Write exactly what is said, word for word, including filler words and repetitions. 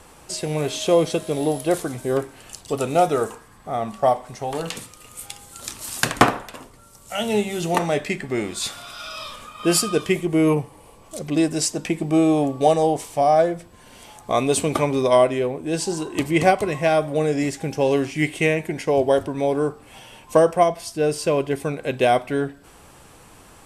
So I'm going to show you something a little different here with another um, prop controller. I'm going to use one of my Peekaboos. This is the Peekaboo, I believe this is the Peekaboo one oh five. Um, this one comes with audio. This is, if you happen to have one of these controllers, you can control a wiper motor. Fire Props does sell a different adapter.